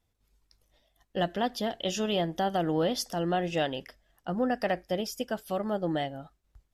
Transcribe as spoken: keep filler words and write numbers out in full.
La platja és orientada a l'oest al mar Jònic, amb una característica forma d'omega.